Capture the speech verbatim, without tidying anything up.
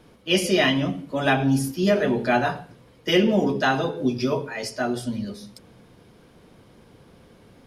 Ese año, con la amnistía revocada, Telmo Hurtado huyó a Estados Unidos.